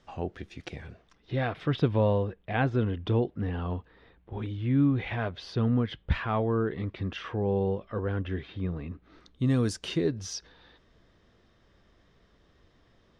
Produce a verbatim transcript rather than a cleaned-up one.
hope if you can. Yeah, first of all, as an adult now, boy, you have so much power and control around your healing. You know, as kids,